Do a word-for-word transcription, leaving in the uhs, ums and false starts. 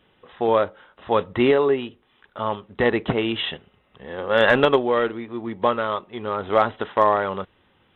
for for daily um, dedication. You know, another word we we burn out, you know, as Rastafari on a